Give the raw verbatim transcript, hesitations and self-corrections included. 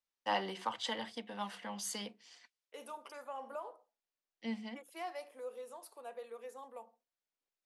Tu as les fortes chaleurs qui peuvent influencer. Et donc le vin blanc, Mmh mh. c'est fait avec le raisin, ce qu'on appelle le raisin blanc?